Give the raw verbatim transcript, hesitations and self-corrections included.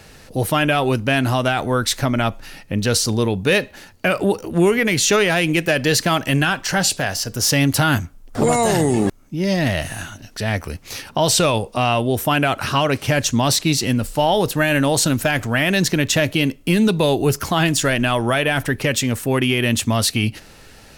We'll find out with Ben how that works coming up in just a little bit. Uh, we're going to show you how you can get that discount and not trespass at the same time. How about that? Yeah, exactly. Also, uh, we'll find out how to catch muskies in the fall with Randon Olson. In fact, Randon's going to check in in the boat with clients right now, right after catching a forty-eight inch muskie.